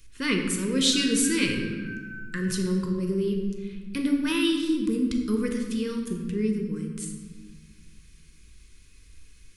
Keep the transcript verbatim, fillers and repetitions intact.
Thanks, I wish you the same, answered Uncle Wiggily, and away he went over the fields and through the woods.